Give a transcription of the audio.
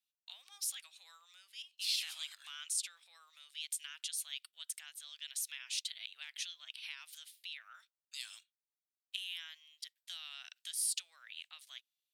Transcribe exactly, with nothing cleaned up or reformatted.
almost like a horror movie. You get that, like, monster horror movie. It's not just, like, what's Godzilla gonna smash today? You actually, like, have the fear. Yeah. And the the story of, like,